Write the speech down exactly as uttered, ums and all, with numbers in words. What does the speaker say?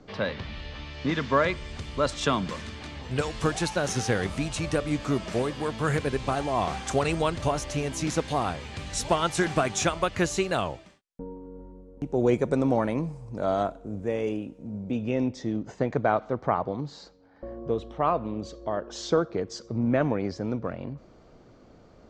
Take. Need a break? Let's chumba. No purchase necessary. V G W Group. Void where prohibited by law. twenty-one plus T N C supply. Sponsored by Chumba Casino. People wake up in the morning. Uh, they begin to think about their problems. Those problems are circuits of memories in the brain.